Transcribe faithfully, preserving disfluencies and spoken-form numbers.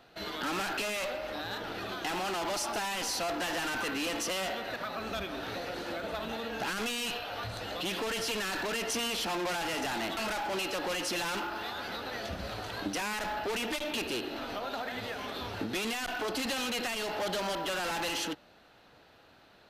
আমাকে এমন অবস্থায় শ্রদ্ধা জানাতে দিয়েছে, আমি কি করেছি না করেছি সঙ্গরাজে জানে। আমরা প্রণীত করেছিলাম যার পরিপ্রেক্ষিতে বিনা প্রতিদ্বন্দ্বিতায় ও পদমর্যাদা লাভের সুযোগ